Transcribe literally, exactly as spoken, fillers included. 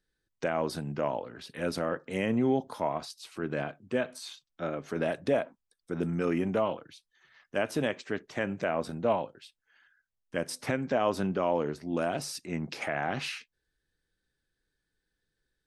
thousand dollars as our annual costs for that debts uh, for that debt for the million dollars. That's an extra ten thousand dollars. That's ten thousand dollars less in cash